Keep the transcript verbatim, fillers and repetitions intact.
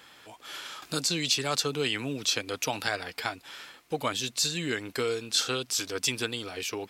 那至于其他车队以目前的状态来看，不管是资源跟车子的竞争力来说，